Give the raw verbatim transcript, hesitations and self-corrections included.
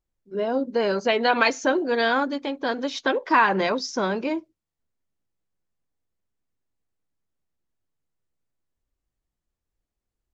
Meu Deus, ainda mais sangrando e tentando estancar, né? O sangue.